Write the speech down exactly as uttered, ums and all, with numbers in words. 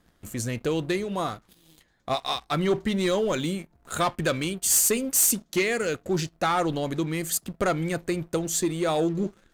Fiz, né? Então eu dei uma... A, a, a minha opinião ali, rapidamente, sem sequer cogitar o nome do Memphis, que pra mim até então seria algo